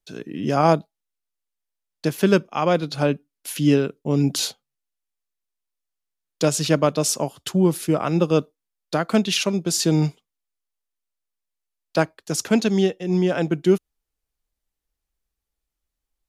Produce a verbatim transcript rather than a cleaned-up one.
ja, der Philipp arbeitet halt viel und dass ich aber das auch tue für andere, da könnte ich schon ein bisschen, da, das könnte mir in mir ein Bedürfnis